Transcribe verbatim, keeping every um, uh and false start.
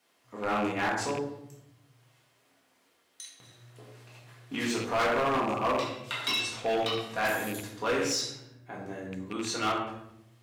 around the axle. Use a pry bar on the hub to just hold that into place and then loosen up